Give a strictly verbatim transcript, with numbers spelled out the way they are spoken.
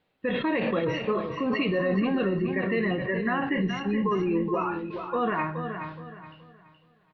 Per fare questo, considera il numero di catene alternate di simboli uguali, o run.